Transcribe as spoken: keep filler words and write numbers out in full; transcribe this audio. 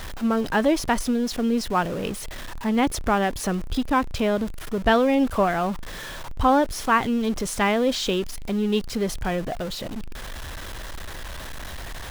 Among other specimens from these waterways, our nets brought up some peacock-tailed Libelluran coral, polyps flattened into stylish shapes and unique to this part of the ocean.